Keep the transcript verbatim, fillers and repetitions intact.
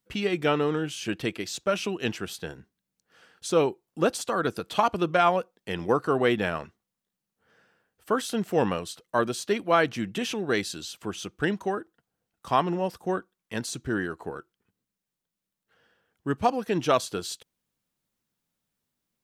P A gun owners should take a special interest in. So let's start at the top of the ballot and work our way down. First and foremost are the statewide judicial races for Supreme Court, Commonwealth Court, and Superior Court. Republican Justice